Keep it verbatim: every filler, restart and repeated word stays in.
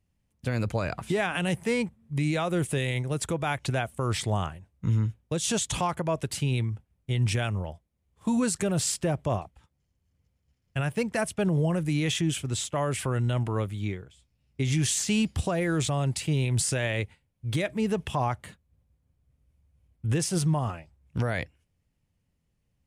during the playoffs. Yeah, and I think the other thing, let's go back to that first line. Mm-hmm. Let's just talk about the team in general. Who is going to step up? And I think that's been one of the issues for the Stars for a number of years, is you see players on teams say, get me the puck. This is mine. Right.